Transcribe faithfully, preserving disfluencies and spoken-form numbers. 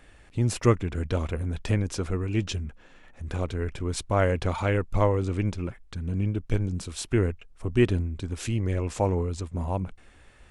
He instructed her daughter in the tenets of her religion, and taught her to aspire to higher powers of intellect and an independence of spirit forbidden to the female followers of Muhammad.